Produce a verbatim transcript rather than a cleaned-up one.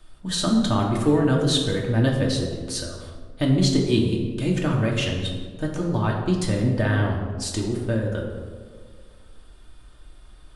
was some time before another spirit manifested itself, and Mister E gave directions that the light be turned down still further.